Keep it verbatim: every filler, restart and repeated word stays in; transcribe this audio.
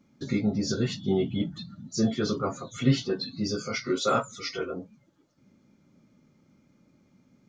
gegen diese Richtlinie gibt, sind wir sogar verpflichtet, diese Verstöße abzustellen.